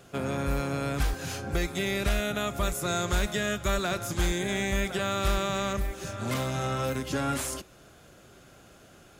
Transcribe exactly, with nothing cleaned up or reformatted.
بگیره نفسم اگه غلط میگم هر کس